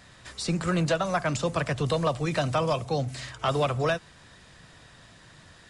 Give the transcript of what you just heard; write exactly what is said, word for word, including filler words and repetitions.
Sincronitzaran la cançó perquè tothom la pugui cantar al balcó. Eduard Bolet